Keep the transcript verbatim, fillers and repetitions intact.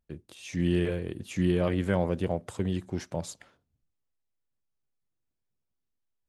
Tu y es, tu y es arrivé, on va dire, en premier coup, je pense.